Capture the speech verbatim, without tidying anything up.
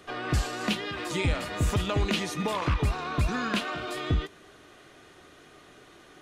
Yeah, felonious monk.